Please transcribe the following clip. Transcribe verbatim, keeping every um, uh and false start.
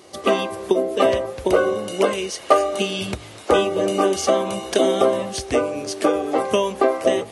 People that always happy, even though sometimes things go wrong.